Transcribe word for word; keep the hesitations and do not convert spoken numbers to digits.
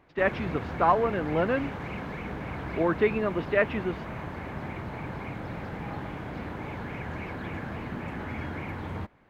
Statues of Stalin and Lenin, or taking on the statues of...